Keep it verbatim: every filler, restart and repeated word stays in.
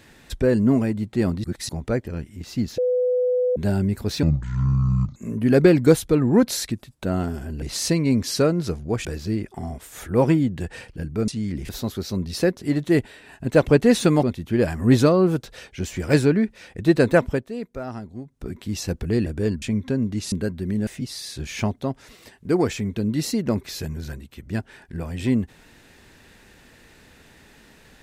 Gospel non réédité en disque compact, ici d'un micro-sion du label Gospel Roots, qui était un les Singing Sons of Washington, basé en Floride. L'album, il est mille neuf cent soixante-dix-sept. Il était interprété, ce morceau intitulé I'm Resolved, je suis résolu, était interprété par un groupe qui s'appelait label Washington D C, date de mille neuf cent neuf, chantant de Washington D C, donc ça nous indiquait bien l'origine